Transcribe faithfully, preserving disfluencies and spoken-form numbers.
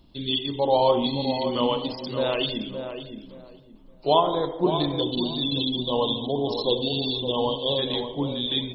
إني إبراهيم وإسماعيل وعلى كل النبيين والمرسلين وآل كل